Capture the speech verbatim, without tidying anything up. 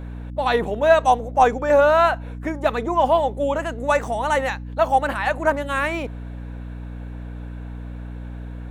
ปล่อยผมเถอะปล่อยปล่อยกูไปเถอะคืออย่ามายุ่งกับห้องของกูถ้าเกิดกูไว้ของอะไรเนี่ยแล้วของมันหายแล้วกูทำยังไง